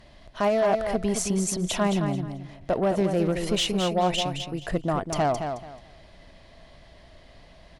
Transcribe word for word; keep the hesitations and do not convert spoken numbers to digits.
Higher up could be seen some Chinamen, but whether they were fishing or washing we could not tell.